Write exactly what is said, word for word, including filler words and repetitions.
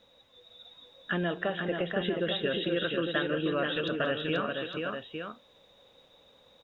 En el cas que aquesta situació sigui resultant d'un divorci o separació,